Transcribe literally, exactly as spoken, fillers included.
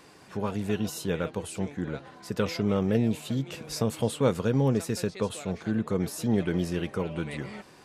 pour arriver ici à la Portioncule. C'est un chemin magnifique. Saint François a vraiment laissé cette portioncule comme signe de miséricorde de Dieu.